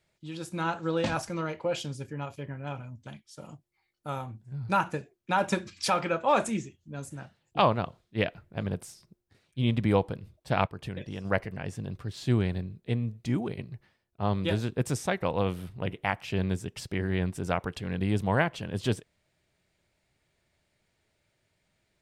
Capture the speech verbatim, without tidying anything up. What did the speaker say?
you're just not really asking the right questions if you're not figuring it out, I don't think. So um, yeah. not to, not to chalk it up. Oh, it's easy. No, it's not. Oh no. Yeah. I mean, it's, you need to be open to opportunity yes. and recognizing and pursuing and, and doing. Um, yeah. a, it's a cycle of like action is experience, is opportunity, is more action. It's just